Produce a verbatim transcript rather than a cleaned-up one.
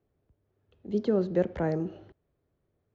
видео сберпрайм